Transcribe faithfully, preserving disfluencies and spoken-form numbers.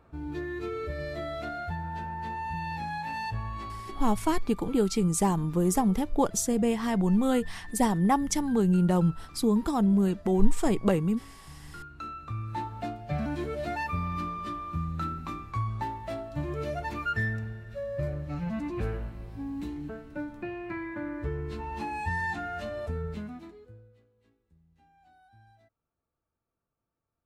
Hòa Phát thì cũng điều chỉnh giảm với dòng thép cuộn C B hai bốn mươi, giảm năm trăm mười nghìn đồng xuống còn mười bốn phẩy bảy mươi.